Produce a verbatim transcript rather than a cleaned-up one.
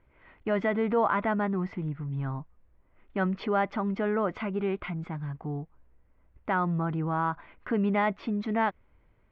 여자들도 아담한 옷을 입으며 염치와 정절로 자기를 단장하고 따옴머리와 금이나 진주나